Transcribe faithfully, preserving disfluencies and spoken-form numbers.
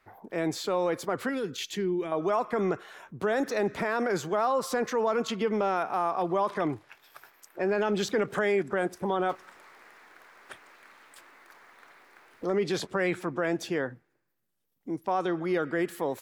And so it's my privilege to uh, welcome Brent and Pam as well. Central, why don't you give them a, a, a welcome? And then I'm just going to pray. Brent, come on up. Let me just pray for Brent here. And Father, we are grateful